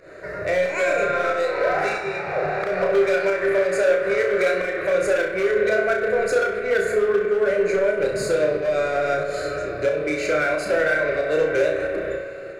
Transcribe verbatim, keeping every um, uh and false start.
And uh, the, we've got a microphone set up here, we've got a microphone set up here, we've got a microphone set up here for your enjoyment. So uh, don't be shy. I'll start out with a little bit.